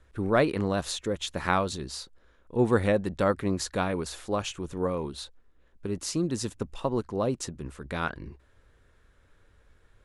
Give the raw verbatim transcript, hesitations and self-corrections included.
To right and left stretched the houses. Overhead, the darkening sky was flushed with rose, but it seemed as if the public lights had been forgotten.